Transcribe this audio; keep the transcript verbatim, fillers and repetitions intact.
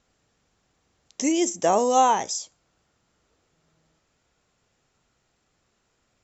ты сдалась